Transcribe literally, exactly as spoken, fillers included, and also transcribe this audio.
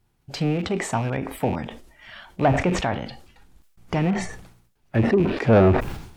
Continue to accelerate forward. Let's get started. Dennis? I think uh,